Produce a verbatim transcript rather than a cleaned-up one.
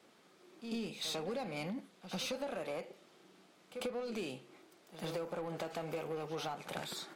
I, segurament, això de raret, què vol dir? Es deu preguntar també algú de vosaltres.